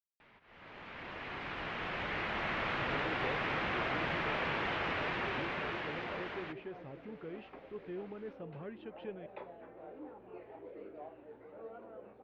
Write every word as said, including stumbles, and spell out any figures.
વિશે સાચું કહીશ તો તેઓ મને સંભાળી શકશે નહીં.